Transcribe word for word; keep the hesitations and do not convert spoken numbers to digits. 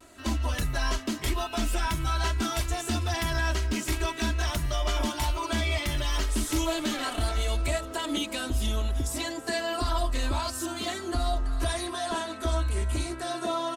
Vivo pasando las noches en velas y sigo cantando bajo la luna llena. Súbeme la radio que está mi canción. Siente el bajo que va subiendo. Tráeme el alcohol que quita el dolor.